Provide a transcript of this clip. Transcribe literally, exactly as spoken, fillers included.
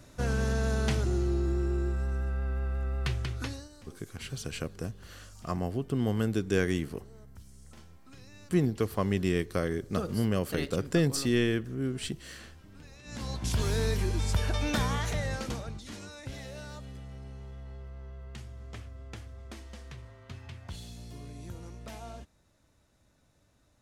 cred că șase, șapte, am avut un moment de derivă. Vin dintr-o familie care na, nu mi-a oferit atenție și